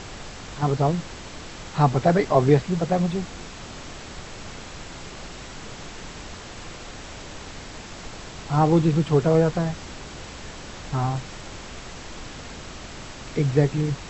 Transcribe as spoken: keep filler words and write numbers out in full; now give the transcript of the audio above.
हाँ बताओ। हाँ पता है भाई, ऑब्वियसली पता है मुझे। हाँ वो जिसमें छोटा हो जाता है। हाँ एग्जैक्टली exactly.